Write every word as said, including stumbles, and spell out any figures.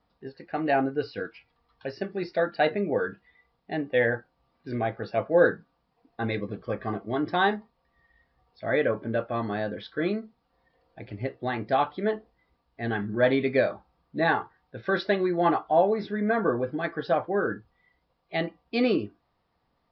is to come down to the search. I simply start typing Word, and there is Microsoft Word. I'm able to click on it one time. Sorry, it opened up on my other screen. I can hit blank document, and I'm ready to go. Now, the first thing we want to always remember with Microsoft Word and any